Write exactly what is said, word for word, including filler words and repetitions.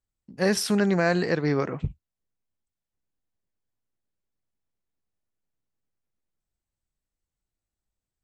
Es un animal herbívoro.